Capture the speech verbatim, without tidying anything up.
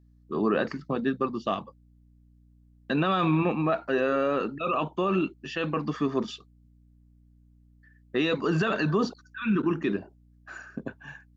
واتلتيكو مدريد برضو صعبه. انما م... م... آه، دوري ابطال شايف برضو فيه فرصه. هي ب- الزمن بص الزمن اللي بيقول كده.